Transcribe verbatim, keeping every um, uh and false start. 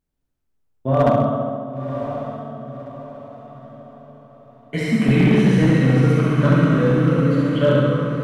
¡Wow! Es increíble esa serie que me estás comentando, de verdad no la había escuchado.